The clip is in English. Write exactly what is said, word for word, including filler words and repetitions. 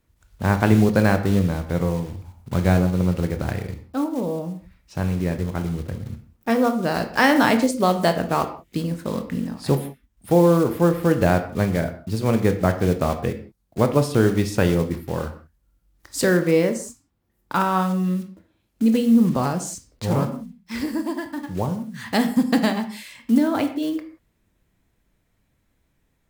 Nakakalimutan natin yun ha, pero magalang naman talaga tayo eh. Oo. Sana hindi natin makalimutan yun. I love that. I don't know, I just love that about being a Filipino. So, for for for that, Langga, just want to get back to the topic. What was service sa'yo before? Service? Um, hindi ba yun yung bus? What? What? No, I think